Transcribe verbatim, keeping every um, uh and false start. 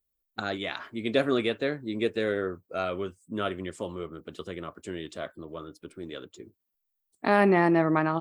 Uh, yeah, you can definitely get there. You can get there uh, with not even your full movement, but you'll take an opportunity attack from the one that's between the other two. Uh, nah, never mind. I'll